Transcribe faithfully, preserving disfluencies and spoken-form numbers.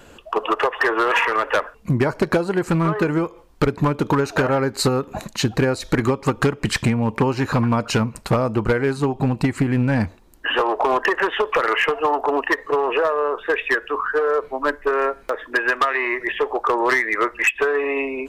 Подготовка е завършена там. Бяхте казали в едно интервю пред моята колежка Ралица, че трябва да си приготвя кърпички и му отложиха матча. Това добре ли е за Локомотив или не? За Локомотив е супер, защото Локомотив продължава същия дух. В момента сме вземали висококалорийни въглища и